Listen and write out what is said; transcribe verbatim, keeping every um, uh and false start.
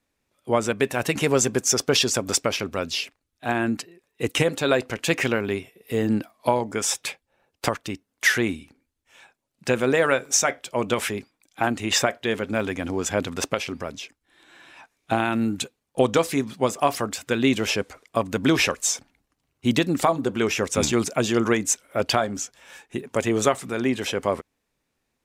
was a bit, I think he was a bit suspicious of the special branch. And it came to light particularly in August thirty-three. De Valera sacked O'Duffy and he sacked David Nelligan, who was head of the special branch. And O'Duffy was offered the leadership of the Blue Shirts. He didn't found the Blue Shirts, as you'll, as you'll read at times, he, but he was offered the leadership of it.